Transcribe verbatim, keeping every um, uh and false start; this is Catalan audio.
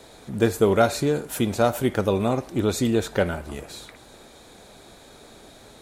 Des d'Euràsia fins a Àfrica del Nord i les illes Canàries.